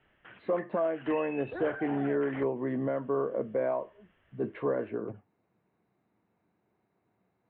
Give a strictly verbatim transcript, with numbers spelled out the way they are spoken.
Sometime during the second year, you'll remember about the treasure.